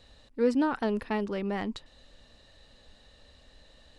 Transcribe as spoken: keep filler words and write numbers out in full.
It was not unkindly meant.